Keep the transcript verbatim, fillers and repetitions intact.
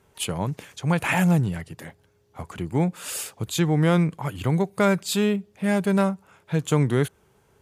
있죠. 정말 다양한 이야기들. 아, 그리고 어찌 보면 아, 이런 것까지 해야 되나 할 정도의